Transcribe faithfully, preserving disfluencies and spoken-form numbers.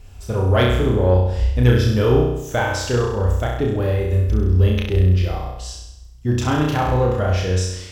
that are right for the role, and there's no faster or effective way than through LinkedIn Jobs. Your time and capital are precious,